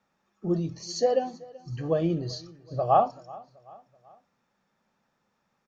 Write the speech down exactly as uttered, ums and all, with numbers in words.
Ur itess ara ddwa-ines dɣa?